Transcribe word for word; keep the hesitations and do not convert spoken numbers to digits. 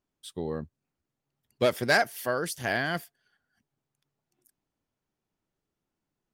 score. But for that first half,